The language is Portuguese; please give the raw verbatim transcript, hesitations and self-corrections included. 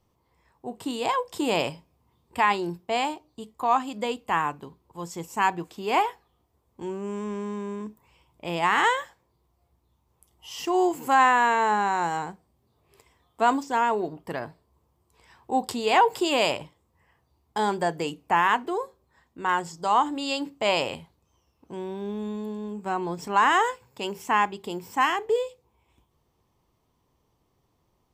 O que é o que é? Cai em pé e corre deitado. Você sabe o que é? Hum, é a chuva. Vamos à outra. O que é o que é? Anda deitado, mas dorme em pé. Hum, vamos lá? Quem sabe, quem sabe?